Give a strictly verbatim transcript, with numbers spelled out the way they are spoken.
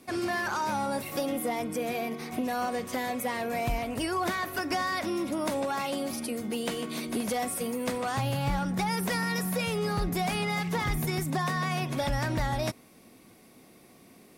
Remember all the things I did and all the times I ran. You have forgotten who I used to be. You just see who I am. There's not a single day that passes by that I'm not in.